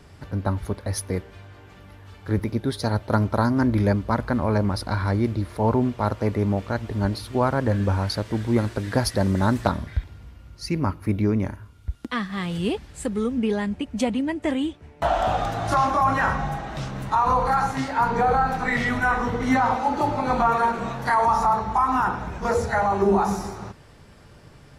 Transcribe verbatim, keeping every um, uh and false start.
tentang food estate. Kritik itu secara terang-terangan dilemparkan oleh Mas A H Y di forum Partai Demokrat dengan suara dan bahasa tubuh yang tegas dan menantang. Simak videonya. A H Y sebelum dilantik jadi menteri. Contohnya, alokasi anggaran triliunan rupiah untuk pengembangan kawasan pangan berskala luas.